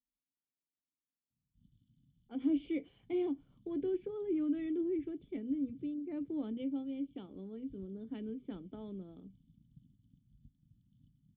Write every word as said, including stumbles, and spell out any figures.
啊，是，哎呀，我都说了，有的人都会说甜的，你不应该不往这方面想了吗？你怎么能还能想到呢？